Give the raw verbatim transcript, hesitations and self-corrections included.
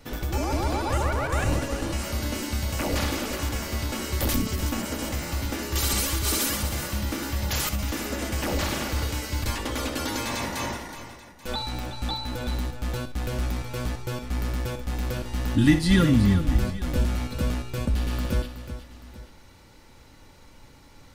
Legion.